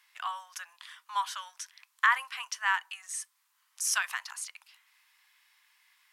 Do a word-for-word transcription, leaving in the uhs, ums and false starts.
old and mottled. Adding paint to that is so fantastic.